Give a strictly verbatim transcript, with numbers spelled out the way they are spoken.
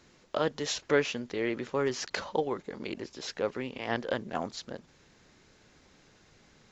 a dispersion theory before his co-worker made his discovery and announcement.